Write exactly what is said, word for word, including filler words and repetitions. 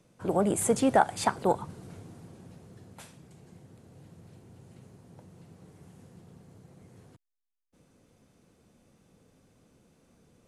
罗里斯基的下落。